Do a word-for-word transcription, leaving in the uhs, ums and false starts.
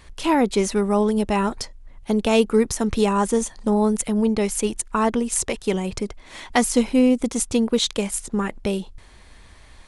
Carriages were rolling about, and gay groups on piazzas, lawns, and window seats idly speculated as to who the distinguished guests might be.